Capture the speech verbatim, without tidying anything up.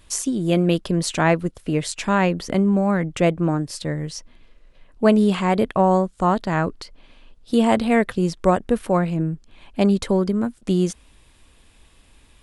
see and make him strive with fierce tribes and more dread monsters. When he had it all thought out, he had Heracles brought before him, and he told him of these